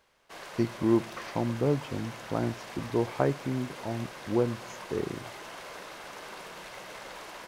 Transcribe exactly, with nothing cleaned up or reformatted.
A group from Belgium plans to go hiking on Wednesday.